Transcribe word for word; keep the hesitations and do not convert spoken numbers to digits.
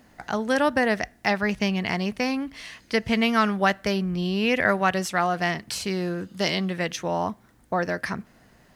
a little bit of everything and anything, depending on what they need or what is relevant to the individual or their company.